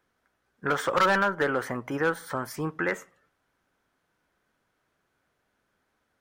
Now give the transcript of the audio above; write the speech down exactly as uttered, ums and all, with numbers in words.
Los órganos de los sentidos son simples.